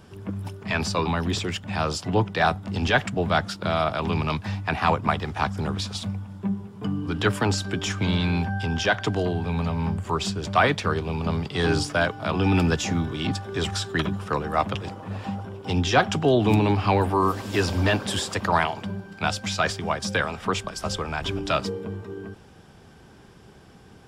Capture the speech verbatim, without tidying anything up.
And so my research has looked at injectable vac uh, aluminum and how it might impact the nervous system. The difference between injectable aluminum versus dietary aluminum is that aluminum that you eat is excreted fairly rapidly. Injectable aluminum, however, is meant to stick around. And that's precisely why it's there in the first place. That's what an adjuvant does.